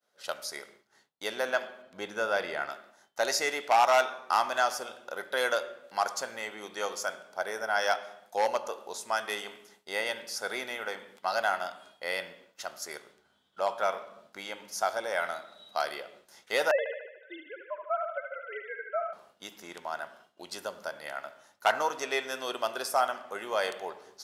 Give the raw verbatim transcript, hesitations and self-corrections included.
Shamseer L L M ബിരുദധാരിയാണ്. Thalassery Paral ആമിനാസിൽ retired merchant navy ഉദ്യോഗസ്ഥൻ പരേതനായ Komath ഉസ്മാന്റെയും A N സെറീനയുടെയും മകനാണ് A N Shamseer. Doctor P M സഹലയാണ് ഭാര്യ. ഏതായാലും ഈ തീരുമാനം ഉചിതം തന്നെയാണ്. കണ്ണൂർ ജില്ലയിൽ നിന്ന് ഒരു മന്ത്രിസ്ഥാനം ഒഴിവായപ്പോൾ